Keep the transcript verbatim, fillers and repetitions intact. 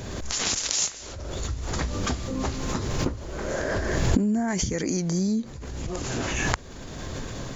нахер иди